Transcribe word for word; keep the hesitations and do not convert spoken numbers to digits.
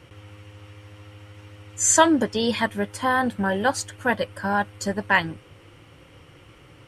Somebody had returned my lost credit card to the bank.